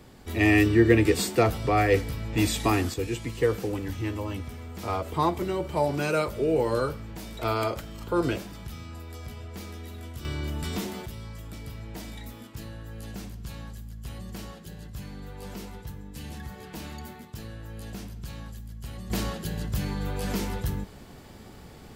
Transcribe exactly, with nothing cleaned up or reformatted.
and you're gonna get stuck by these spines. So just be careful when you're handling uh, pompano, palmetto, or uh, permit.